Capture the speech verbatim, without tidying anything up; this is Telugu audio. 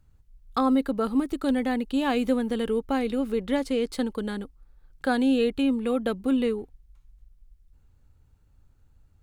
ఆమెకు బహుమతి కొనడానికి ఐదు వందల రూపాయలు విత్డ్రా చేయచ్చనుకున్నాను, కానీ ఏటీఎంలో డబ్బుల్లేవు.